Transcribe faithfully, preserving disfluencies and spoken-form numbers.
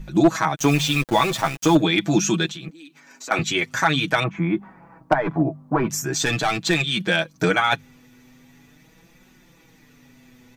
卢卡中心广场周围部署的警力上街抗议当局逮捕为此伸张正义的德拉